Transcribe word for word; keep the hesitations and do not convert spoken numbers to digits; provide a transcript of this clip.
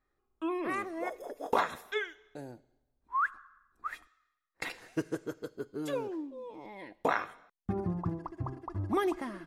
Monica!